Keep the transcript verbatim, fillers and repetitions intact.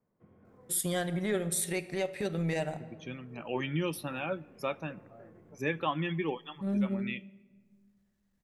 Yani biliyorum, sürekli yapıyordum bir ara. Tabii canım. Yani oynuyorsan eğer zaten zevk almayan biri Hı oynamadır ama hı. hani